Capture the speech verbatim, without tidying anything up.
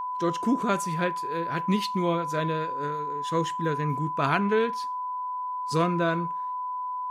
George Cukor hat sich halt, äh, hat nicht nur seine äh, Schauspielerin gut behandelt, sondern